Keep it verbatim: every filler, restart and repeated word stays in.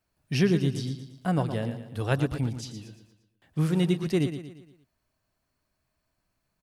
Je le dédie à Morgane de Radio Primitive. Vous venez d'écouter les...